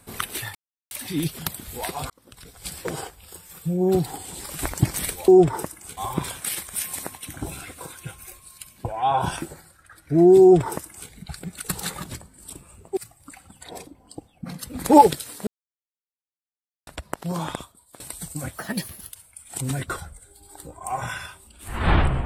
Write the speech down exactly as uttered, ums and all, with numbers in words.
Wow. Oh. Oh. Ah. Oh my God. Wow. Oh. Oh. Wow. Oh my God. Oh my God. Wow.